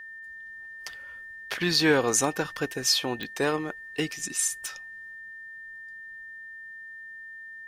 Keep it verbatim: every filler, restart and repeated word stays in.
Plusieurs interprétations du terme existent.